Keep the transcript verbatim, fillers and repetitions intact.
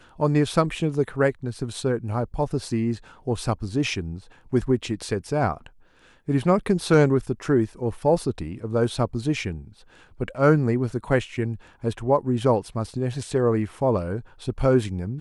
on the assumption of the correctness of certain hypotheses or suppositions with which it sets out. It is not concerned with the truth or falsity of those suppositions, but only with the question as to what results must necessarily follow supposing them